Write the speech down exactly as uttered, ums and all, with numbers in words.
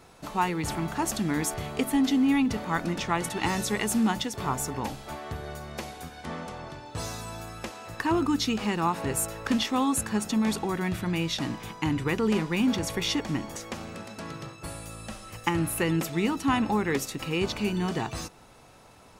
inquiries from customers, its engineering department tries to answer as much as possible. Kawaguchi head office controls customers' order information and readily arranges for shipment, and sends real-time orders to K H K Noda,